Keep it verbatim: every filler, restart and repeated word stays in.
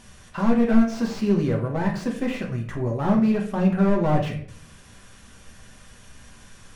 How did Aunt Cecilia relax sufficiently to allow me to find her a lodging?